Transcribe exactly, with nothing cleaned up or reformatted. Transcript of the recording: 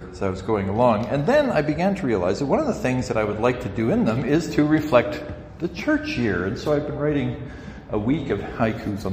as I was going along. And then I began to realize that one of the things that I would like to do in them is to reflect the church year. And so I've been writing a week of haikus on